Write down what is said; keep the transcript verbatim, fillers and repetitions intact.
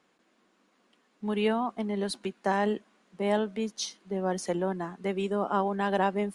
Murió en el Hospital Bellvitge de Barcelona debido a una grave enfermedad.